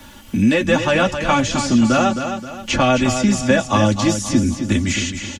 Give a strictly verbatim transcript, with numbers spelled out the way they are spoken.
ne de hayat karşısında çaresiz ve acizsin demiş.